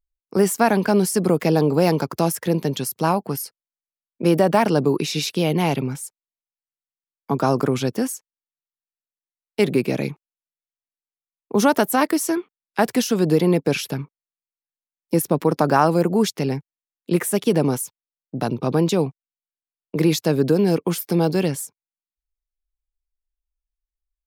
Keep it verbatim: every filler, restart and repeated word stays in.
Laisva ranka nusibraukė lengvai ant kaktos krintančius plaukus, veide dar labiau išiškėja nerimas. O gal graužatis? Irgi gerai. Užuot atsakiusi, atkišu vidurinį pirštą. Jis papurto galvą ir gūžteli, lyg sakydamas, bent pabandžiau. Grįžta vidun ir užstumia duris.